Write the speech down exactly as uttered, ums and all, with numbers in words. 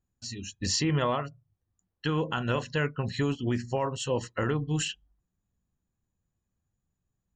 is similar to and often confused with forms of Erebus.